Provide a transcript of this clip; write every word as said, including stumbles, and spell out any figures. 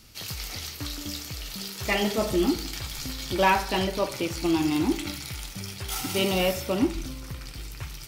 కందిపప్పును glass కందిపప్పు తీసుకున్నాను నేను. దీన్ని వేసుకొని